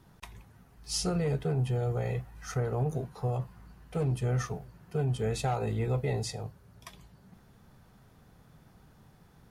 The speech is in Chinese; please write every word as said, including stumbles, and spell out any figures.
撕裂盾蕨为水龙骨科盾蕨属盾蕨下的一个变型。